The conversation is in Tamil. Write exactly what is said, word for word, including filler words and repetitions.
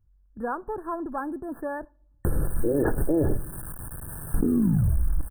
ராம்பூர் ஹவுண்ட் வாங்கிட்டேன் சார்.